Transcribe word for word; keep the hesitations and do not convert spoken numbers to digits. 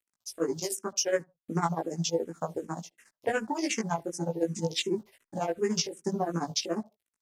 swoje dziecko, czy mama będzie je wychowywać. Reaguje się na to, co robią dzieci, reaguje się w tym momencie